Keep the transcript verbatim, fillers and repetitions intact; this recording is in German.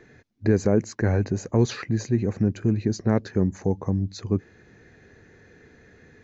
Der Salzgehalt ist ausschließlich auf natürliches Natriumvorkommen zurück.